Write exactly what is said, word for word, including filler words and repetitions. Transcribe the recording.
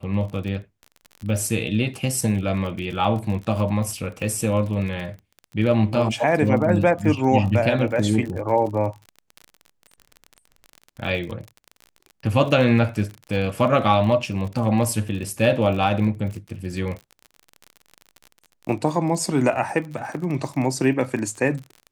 النقطة دي. بس ليه تحس ان لما بيلعبوا في منتخب مصر تحس برضه ان بيبقى ما منتخب مش مصر عارف، ما برضه بقاش بقى مش في مش مش الروح بقى، ما بكامل بقاش في قوته؟ الإرادة. ايوه. تفضل انك تتفرج على ماتش المنتخب مصر في الاستاد ولا عادي ممكن في التلفزيون؟ منتخب مصر لا، أحب أحب منتخب مصر يبقى في الاستاد.